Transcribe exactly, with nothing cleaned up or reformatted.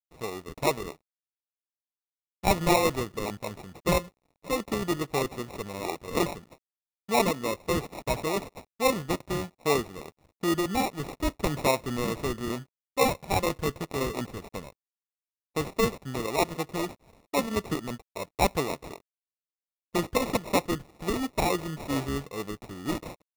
so the positive. As knowledge of them functions spread, so too did the parts of similar operations. One of the first specialists was Victor Heusler, who did not restrict himself to neurosurgery, but had a particular interest in it. His first neurological case was in the treatment of epilepsy. His patient suffered three thousand seizures over two weeks,